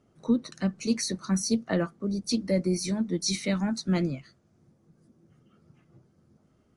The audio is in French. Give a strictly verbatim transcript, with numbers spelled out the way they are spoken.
Scouts appliquent ce principe à leur politique d'adhésion de différentes manières.